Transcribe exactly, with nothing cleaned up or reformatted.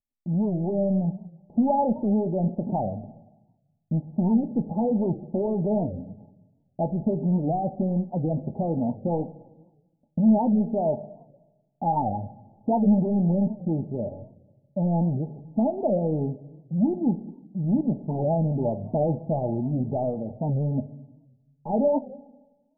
you win two out of three against the Cubs. You sweep the Tigers four games after taking the last game against the Cardinals. So you had yourself a seven-game win streak there. And Sunday, you just you just ran into a buzzsaw with you, Darvish. I mean, I don't